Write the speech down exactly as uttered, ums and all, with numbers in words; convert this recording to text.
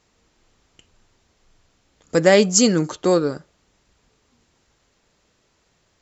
подойди ну кто то